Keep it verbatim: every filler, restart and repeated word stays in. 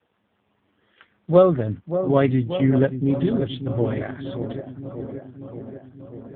Well then, why did you let me do it? The boy asked.